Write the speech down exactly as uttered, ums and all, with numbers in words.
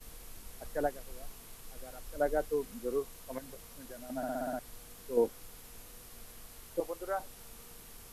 अच्छा लगा होगा। अगर अच्छा लगा तो ज़रूर कमेंट बॉक्स में জানানা। तो तो বন্ধুরা